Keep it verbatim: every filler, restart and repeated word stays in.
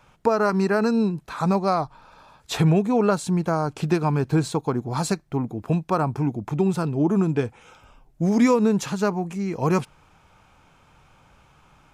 봄바람이라는 단어가 제목에 올랐습니다. 기대감에 들썩거리고 화색 돌고 봄바람 불고 부동산 오르는데 우려는 찾아보기 어렵습니다.